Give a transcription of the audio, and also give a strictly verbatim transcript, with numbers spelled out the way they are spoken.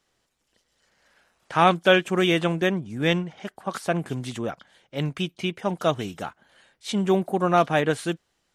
다음 달 초로 예정된 유엔 핵 확산 금지 조약 엔피티 평가회의가 신종 코로나 바이러스